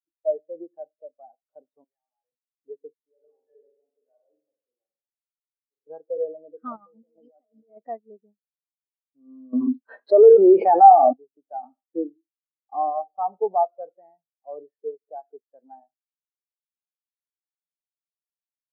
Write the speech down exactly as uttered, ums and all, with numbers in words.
पैसे भी खर्च कर पाए खर्च होंगे हमारे, जैसे घर पे रह लेंगे तो हाँ कर लेंगे। चलो ठीक है ना दीपिका, फिर शाम को बात करते हैं और इससे क्या कुछ करना है।